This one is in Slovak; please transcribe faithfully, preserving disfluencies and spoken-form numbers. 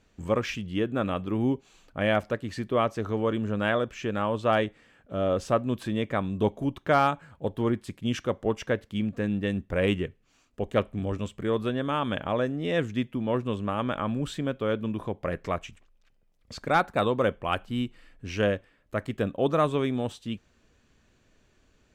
vršiť jedna na druhú a ja v takých situáciách hovorím, že najlepšie naozaj uh, sadnúť si niekam do kútka, otvoriť si knižku a počkať, kým ten deň prejde. Pokiaľ tú možnosť prirodzene máme, ale nie vždy tú možnosť máme a musíme to jednoducho pretlačiť. Skrátka dobre platí, že taký ten odrazový mostík